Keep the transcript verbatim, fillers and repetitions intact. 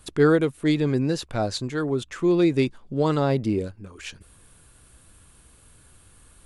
Spirit of freedom in this passenger was truly the one idea notion.